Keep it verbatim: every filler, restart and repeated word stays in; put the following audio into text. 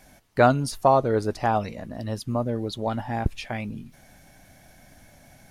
Gunn's father is Italian and his mother was one-half Chinese.